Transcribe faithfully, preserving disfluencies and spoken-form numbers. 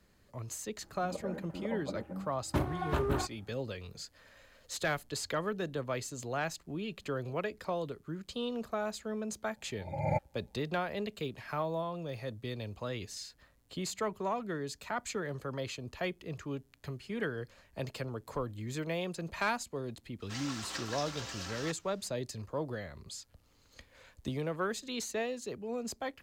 on six classroom computers across three university buildings. Staff discovered the devices last week during what it called routine classroom inspection, but did not indicate how long they had been in place. Keystroke loggers capture information typed into a computer and can record usernames and passwords people use to log into various websites and programs. The university says it will inspect